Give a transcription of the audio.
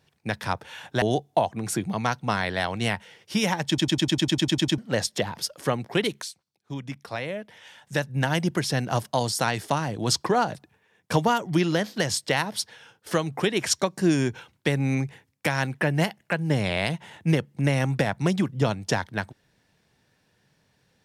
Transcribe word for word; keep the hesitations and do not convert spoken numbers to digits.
นะครับแล้วออกหนังสือมามากมายแล้วเนี่ย he had less jabs from critics who declared that ninety percent of all sci-fi was crud คำว่า relentless jabs from critics ก็คือเป็นการกระแนะกระแหนเหน็บแนมแบบไม่หยุดหย่อนจากนัก